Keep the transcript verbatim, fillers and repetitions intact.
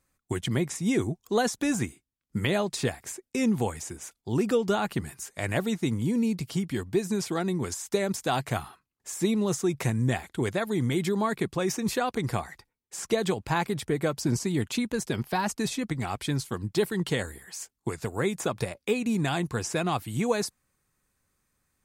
which makes you less busy. Mail checks, invoices, legal documents, and everything you need to keep your business running with Stamps dot com. Seamlessly connect with every major marketplace and shopping cart. Schedule package pickups and see your cheapest and fastest shipping options from different carriers with rates up to eighty-nine percent off U S